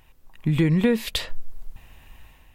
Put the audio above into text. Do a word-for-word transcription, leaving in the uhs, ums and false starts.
Lønløft